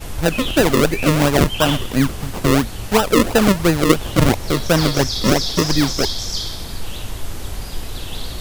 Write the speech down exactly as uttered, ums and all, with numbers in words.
participated in your Lifetime Institute, what were some of the workshops or some of the activities that